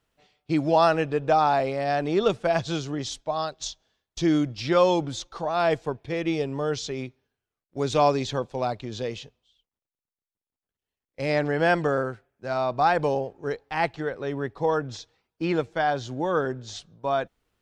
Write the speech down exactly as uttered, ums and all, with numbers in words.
he wanted to die. And Eliphaz's response to Job's cry for pity and mercy was all these hurtful accusations. And remember, the Bible accurately records Eliphaz's words, but